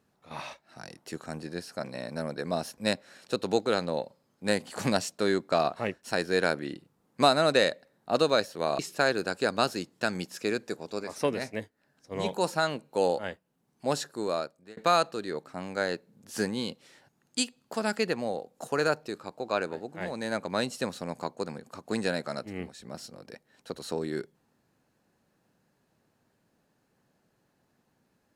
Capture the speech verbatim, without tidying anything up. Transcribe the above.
あ、はい、っていう感じですかね。なのでまあね、ちょっと僕らのね着こなしというか、はい、サイズ選び、まあなのでアドバイスはスタイルだけはまず一旦見つけるってことですね。そうですね。そのにこさんこ、はい、もしくはレパートリーを考えずにいっこだけでもこれだっていう格好があれば、僕もね、はい、なんか毎日でもその格好でもかっこいいんじゃないかなと気もしますので、うん、ちょっとそういう